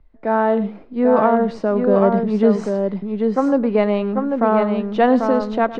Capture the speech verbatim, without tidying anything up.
God, you God, are so you good. Are you so just, good. You just from the beginning, from the from beginning, Genesis from chapter